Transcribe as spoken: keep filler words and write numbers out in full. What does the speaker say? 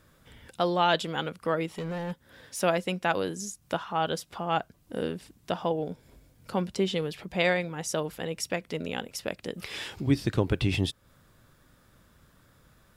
a large amount of growth in there. So I think that was the hardest part of the whole competition, was preparing myself and expecting the unexpected. With the competitions,